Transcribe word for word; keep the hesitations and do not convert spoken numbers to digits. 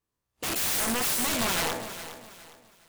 It's almost midnight.